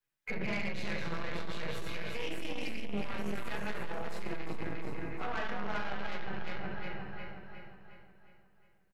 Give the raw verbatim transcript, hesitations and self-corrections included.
Companionship relationships, they seem to be more susceptible to, oh, I don't know.